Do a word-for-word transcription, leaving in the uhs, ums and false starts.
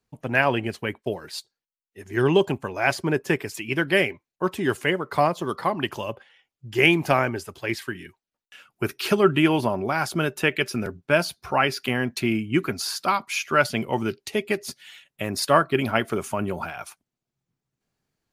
finale against Wake Forest. If you're looking for last-minute tickets to either game or to your favorite concert or comedy club, Game Time is the place for you. With killer deals on last-minute tickets and their best price guarantee, you can stop stressing over the tickets and start getting hyped for the fun you'll have.